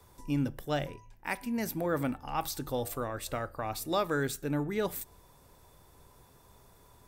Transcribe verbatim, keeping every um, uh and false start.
in the play, acting as more of an obstacle for our star-crossed lovers than a real f